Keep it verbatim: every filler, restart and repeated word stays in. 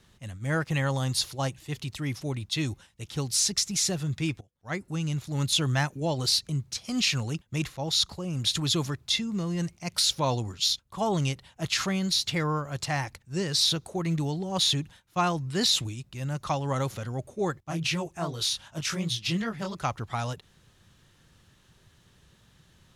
an American Airlines Flight fifty-three forty-two that killed sixty-seven people. Right-wing influencer Matt Wallace intentionally made false claims to his over two million X followers, calling it a trans-terror attack. This, according to a lawsuit filed this week in a Colorado federal court by Joe Ellis, a transgender helicopter pilot